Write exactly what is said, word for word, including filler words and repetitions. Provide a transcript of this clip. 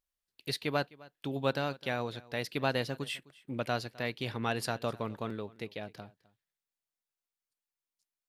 इसके बाद तू बता क्या हो सकता है, इसके बाद ऐसा कुछ बता सकता है कि हमारे साथ और कौन कौन लोग थे, क्या था?